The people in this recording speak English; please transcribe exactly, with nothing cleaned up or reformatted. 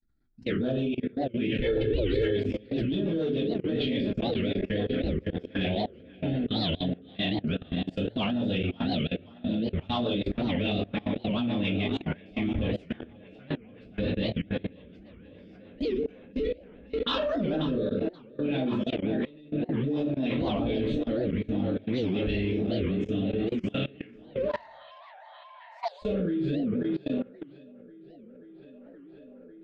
Get ready, get ready, get ready, get ready, get ready, so finally, finally, finally, finally, finally, I remember when I was younger, one night I was really big, for some reason, reason.